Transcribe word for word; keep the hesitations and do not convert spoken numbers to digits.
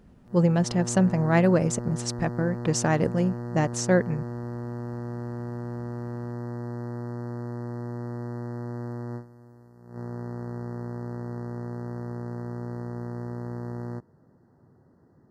"Well, he must have something right away," said Missus Pepper decidedly. "That's certain."